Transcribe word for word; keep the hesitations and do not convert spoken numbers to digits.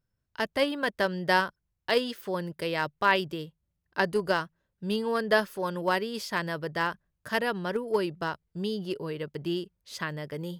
ꯑꯇꯩ ꯃꯇꯝꯗ ꯑꯩ ꯐꯣꯟ ꯀꯌꯥ ꯄꯥꯏꯗꯦ, ꯑꯗꯨꯒ ꯃꯤꯉꯣꯟꯗ ꯐꯣꯟ ꯋꯥꯔꯤ ꯁꯥꯟꯅꯕꯗ ꯈꯔ ꯃꯔꯨꯑꯣꯏꯕ ꯃꯤꯒꯤ ꯑꯣꯏꯔꯕꯗꯤ ꯁꯥꯟꯅꯒꯅꯤ꯫